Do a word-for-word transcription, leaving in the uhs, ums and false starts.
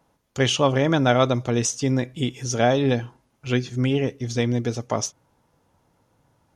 Пришло время народам Палестины и Израиля жить в мире и взаимной безопасности.